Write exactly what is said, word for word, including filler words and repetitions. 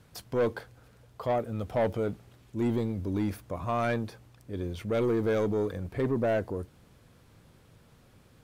This book, Caught in the Pulpit, Leaving Belief Behind. It is readily available in paperback or